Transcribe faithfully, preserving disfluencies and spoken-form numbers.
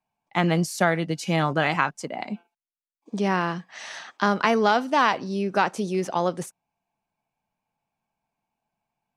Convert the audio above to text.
and then started the channel that I have today. Yeah. Um, I love that you got to use all of the